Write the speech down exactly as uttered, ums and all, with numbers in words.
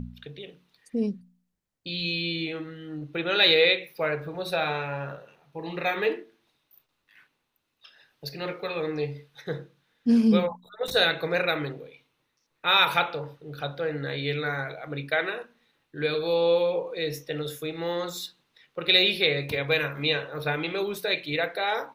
pues, ¿qué tiene? Sí. Y um, primero la llevé, fuimos a por un ramen, es que no recuerdo dónde. Bueno, fuimos a comer ramen, güey. Ah, Jato, en Jato, en, ahí en la Americana. Luego, este, nos fuimos, porque le dije que, bueno, mía, o sea, a mí me gusta de que ir acá